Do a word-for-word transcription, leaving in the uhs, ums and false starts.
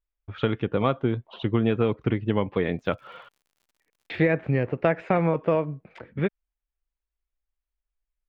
wszelkie tematy, szczególnie te, o których nie mam pojęcia. Świetnie, to tak samo to... Wy...